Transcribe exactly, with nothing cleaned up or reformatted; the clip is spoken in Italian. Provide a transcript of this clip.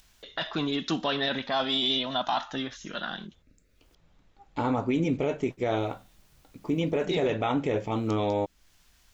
e quindi tu poi ne ricavi una parte di questi guadagni. Ah, ma quindi in pratica, quindi in pratica Sì. le banche fanno